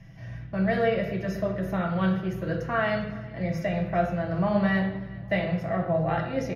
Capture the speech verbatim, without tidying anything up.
When really, if you just focus on one piece at a time and you're staying present in the moment, things are a whole lot easier.